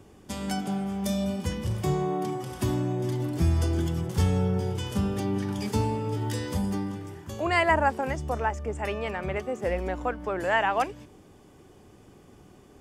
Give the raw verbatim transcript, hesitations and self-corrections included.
Una de las razones por las que Sariñena merece ser el mejor pueblo de Aragón